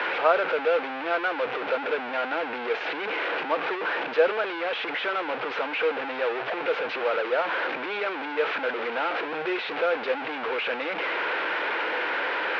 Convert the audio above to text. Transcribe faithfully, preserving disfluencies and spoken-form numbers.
ಭಾರತದ ವಿಜ್ಞಾನ ಮತ್ತು ತಂತ್ರಜ್ಞಾನ ಬಿಎಸ್ಸಿ ಮತ್ತು ಜರ್ಮನಿಯ ಶಿಕ್ಷಣ ಮತ್ತು ಸಂಶೋಧನೆಯ ಒಕ್ಕೂಟ ಸಚಿವಾಲಯ ಬಿಎಂಬಿಎಫ್ ನಡುವಿನ ಉದ್ದೇಶಿತ ಜಂಟಿ ಘೋಷಣೆ